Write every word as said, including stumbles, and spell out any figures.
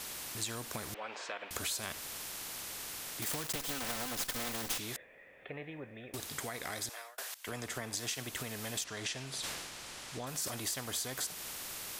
zero point one seven percent. Before taking the helm as Commander-in-Chief, Kennedy would meet with Dwight Eisenhower during the transition between administrations. Once, on December sixth,